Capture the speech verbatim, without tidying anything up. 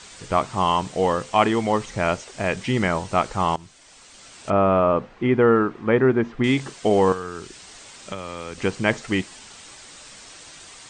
dot com or audiomorphscast at gmail dot com. Uh, either later this week or uh, just next week.